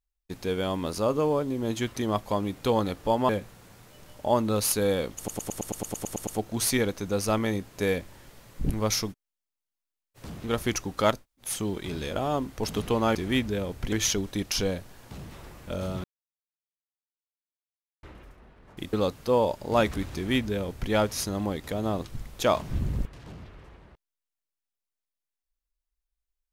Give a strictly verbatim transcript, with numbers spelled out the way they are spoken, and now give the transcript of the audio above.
Ste veoma zadovoljni, međutim ako vam ni to ne pomaže, onda se fokusirate da zamenite vašu grafičku karticu ili RAM, pošto to najviše video previše utiče. I bilo to, lajkujte video, prijavite se na moj kanal, ćao!